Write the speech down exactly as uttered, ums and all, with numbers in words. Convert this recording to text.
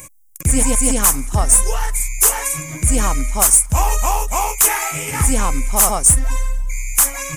Sie, Sie, Sie haben Post. Sie haben Post. Sie haben Post.